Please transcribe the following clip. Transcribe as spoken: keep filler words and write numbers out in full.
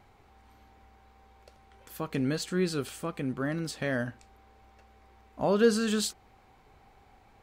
Fucking mysteries of fucking Brandon's hair. All it is is just